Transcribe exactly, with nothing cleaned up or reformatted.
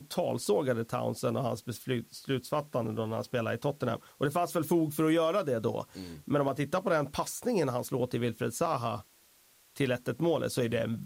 talsågade Townsend och hans beslutsfattande då när han spelade i Tottenham. Och det fanns väl fog för att göra det då. Mm. Men om man tittar på den passningen han slår till Wilfred Zaha till ett ett målet så är det en